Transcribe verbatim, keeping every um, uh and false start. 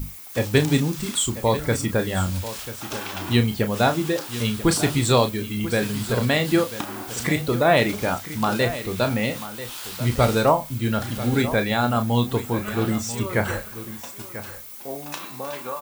E benvenuti su Podcast Italiano. Io mi chiamo Davide e in questo episodio di livello intermedio, scritto da Erika ma letto da me, vi parlerò di una figura italiana molto folcloristica.